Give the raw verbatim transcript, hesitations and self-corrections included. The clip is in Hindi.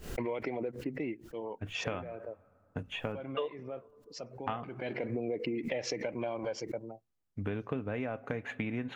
बहुत ही मदद की थी तो अच्छा अच्छा पर मैं इस बार सबको प्रिपेयर कर दूंगा कि ऐसे करना और वैसे करना। बिल्कुल भाई, आपका एक्सपीरियंस